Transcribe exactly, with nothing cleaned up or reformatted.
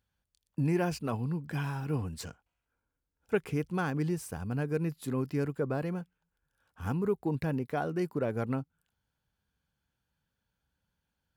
निराश नहुनु गाह्रो हुन्छ, र खेतमा हामीले सामना गर्ने चुनौतीहरूका बारेमा हाम्रो कुण्ठा निकाल्दै कुरा गर्न